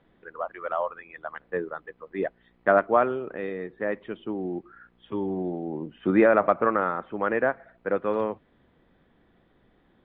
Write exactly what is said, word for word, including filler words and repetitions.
en el barrio de la Orden y en la Merced durante estos días. Cada cual eh, se ha hecho su, su, su Día de la Patrona a su manera, pero todos